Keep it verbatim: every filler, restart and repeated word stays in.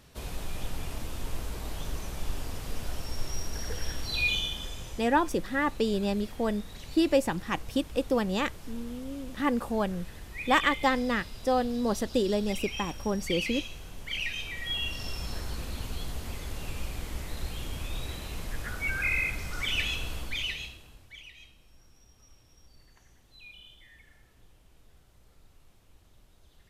ในรอบสิบห้าปีเนี่ยมีคนที่ไปสัมผัสพิษไอ้ตัวเนี้ยพันคนและอาการหนักจนหมดสติเลยเนี่ยสิบแปดคนเสียชีวิต